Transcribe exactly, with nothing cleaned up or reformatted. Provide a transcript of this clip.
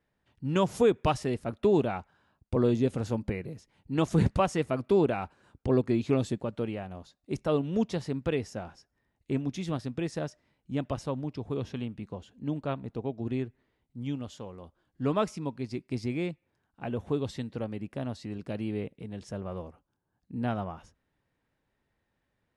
No fue pase de factura por lo de Jefferson Pérez. No fue pase de factura por lo que dijeron los ecuatorianos. He estado en muchas empresas, en muchísimas empresas, y han pasado muchos Juegos Olímpicos. Nunca me tocó cubrir ni uno solo. Lo máximo que, que llegué a los Juegos Centroamericanos y del Caribe en El Salvador. Nada más.